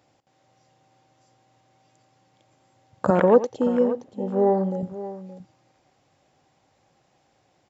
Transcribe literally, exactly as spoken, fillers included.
короткие волны